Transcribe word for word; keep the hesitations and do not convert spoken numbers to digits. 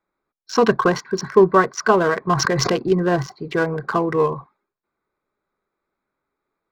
Soderquist was a Fulbright Scholar at Moscow State University during the Cold War.